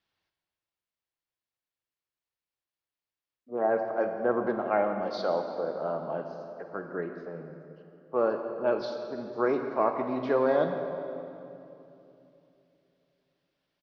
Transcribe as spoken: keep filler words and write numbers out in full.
Yeah, I've I've never been to Ireland myself, but um, I've I've heard great things. But that was been great talking to you, Joanne.